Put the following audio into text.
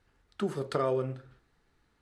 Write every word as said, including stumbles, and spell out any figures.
toevertrouwen